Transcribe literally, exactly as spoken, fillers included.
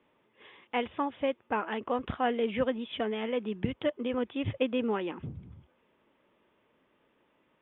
Elles sont faites par un contrôle juridictionnel des buts, des motifs et des moyens.